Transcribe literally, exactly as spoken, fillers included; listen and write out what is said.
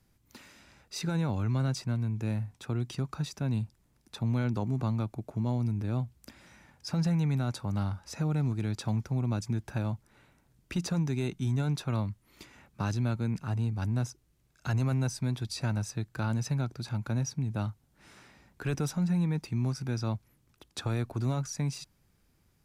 시간이 얼마나 지났는데 저를 기억하시다니 정말 너무 반갑고 고마웠는데요. 선생님이나 저나 세월의 무게를 정통으로 맞은 듯하여 피천득의 인연처럼 마지막은 아니 만났, 아니 만났으면 좋지 않았을까 하는 생각도 잠깐 했습니다. 그래도 선생님의 뒷모습에서 저의 고등학생 시,